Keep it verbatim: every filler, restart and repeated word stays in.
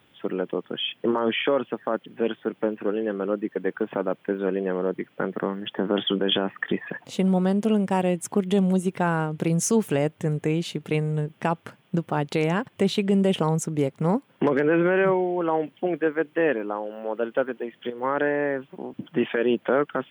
versurile totuși. E mai ușor să faci versuri pentru o linie melodică decât să adaptezi o linie melodică pentru niște versuri deja scrise. Și în momentul în care îți curge muzica prin suflet întâi și prin cap după aceea, te și gândești la un subiect, nu? Mă gândesc mereu la un punct de vedere, la o modalitate de exprimare diferită, ca